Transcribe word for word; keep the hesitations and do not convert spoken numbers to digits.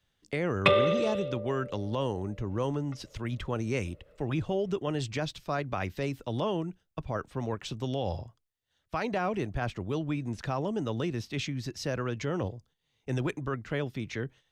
Error when he added the word alone to Romans three twenty-eight, for we hold that one is justified by faith alone, apart from works of the law. Find out in Pastor Will Whedon's column in the latest Issues Etc. journal. In the Wittenberg Trail feature,